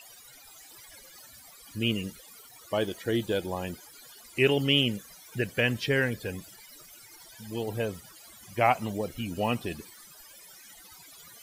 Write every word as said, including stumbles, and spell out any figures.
meaning by the trade deadline, it'll mean that Ben Cherington will have gotten what he wanted